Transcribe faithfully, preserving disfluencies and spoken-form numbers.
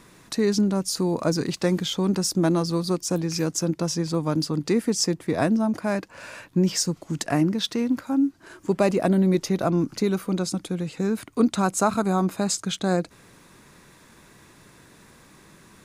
Thesen dazu. Also ich denke schon, dass Männer so sozialisiert sind, dass sie so ein Defizit wie Einsamkeit nicht so gut eingestehen können. Wobei die Anonymität am Telefon das natürlich hilft. Und Tatsache, wir haben festgestellt,